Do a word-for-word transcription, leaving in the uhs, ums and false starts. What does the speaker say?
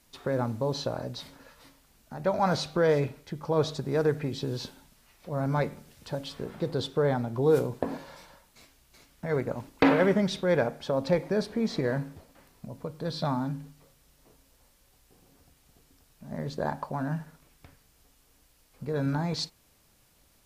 Spray it on both sides. I don't want to spray too close to the other pieces, or I might touch the, get the spray on the glue. There we go. So everything's sprayed up. So I'll take this piece here, we'll put this on. There's that corner. Get a nice